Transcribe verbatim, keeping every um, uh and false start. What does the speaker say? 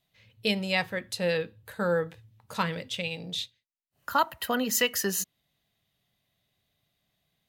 in the effort to curb climate change. COP twenty-six is